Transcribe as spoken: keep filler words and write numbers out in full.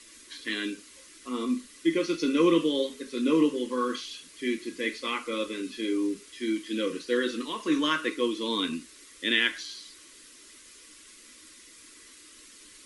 and um, because it's a notable it's a notable verse to to take stock of and to to to notice. There is an awfully lot that goes on in Acts